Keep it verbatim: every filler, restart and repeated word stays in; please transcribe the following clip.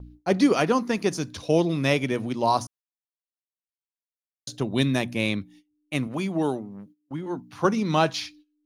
I do. I don't think it's a total negative. We lost to win that game, and we were we were pretty much